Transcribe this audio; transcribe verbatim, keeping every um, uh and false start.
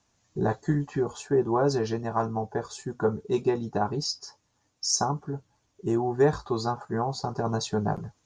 La culture suédoise est généralement perçue comme égalitariste, simple et ouverte aux influences internationales.